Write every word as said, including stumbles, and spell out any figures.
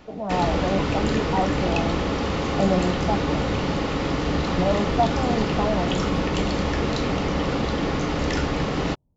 uh, there's something out there, and then there's suffering. There's suffering in silence.